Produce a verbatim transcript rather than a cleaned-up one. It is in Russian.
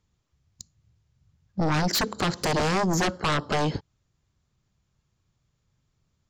Мальчик повторяет за папой.